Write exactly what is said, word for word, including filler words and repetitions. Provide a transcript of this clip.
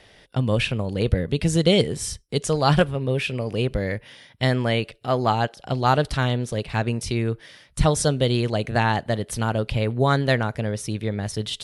emotional labor, because it is. It's a lot of emotional labor, and like a lot a lot of times like having to tell somebody like that that it's not okay. One, they're not going to receive your message.